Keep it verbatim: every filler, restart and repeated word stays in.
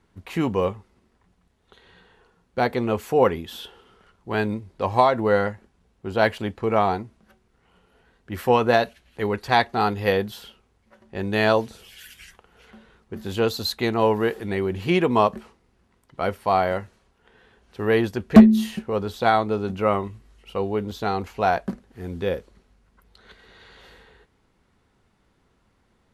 Cuba back in the forties, when the hardware was actually put on. Before that, they were tacked on heads and nailed with just the skin over it, and they would heat them up by fire to raise the pitch or the sound of the drum so it wouldn't sound flat and dead.